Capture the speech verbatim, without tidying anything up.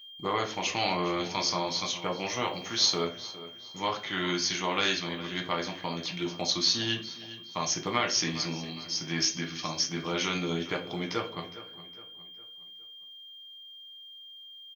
Bah ouais, franchement, euh, enfin, c'est un, c'est un super bon joueur. En plus, euh, voir que ces joueurs-là, ils ont évolué par exemple en équipe de France aussi. Enfin, c'est pas mal. C'est ils ont, c'est des, c'est des, enfin, c'est des vrais jeunes euh, hyper prometteurs quoi.